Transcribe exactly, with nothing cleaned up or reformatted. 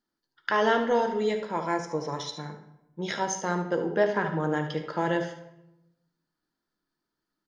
قلم را روی کاغذ گذاشتم. میخواستم به او بفهمانم که کار ف...